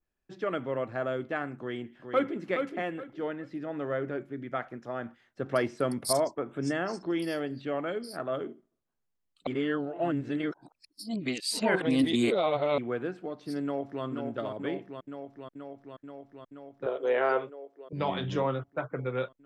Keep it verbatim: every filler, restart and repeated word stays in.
John O'Borod, hello. Dan Green, Green. hoping to get hoping, Ken hoping. join us. He's on the road. Hopefully be back in time to play some part. But for now, Greener and Jono, hello. With us, watching the North London Derby. North London, North London, North London, North London. Certainly am. Not enjoying a second of it.